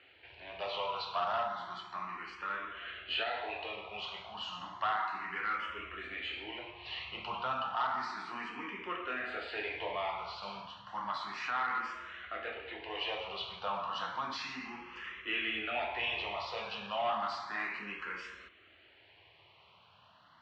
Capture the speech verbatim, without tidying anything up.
né, das obras paradas do Hospital Universitário, já contando com os recursos do P A C liberados pelo presidente Lula, e, portanto, há decisões muito importantes a serem tomadas, são formações chaves, até porque o projeto do hospital é um projeto antigo, ele não atende a uma série de normas técnicas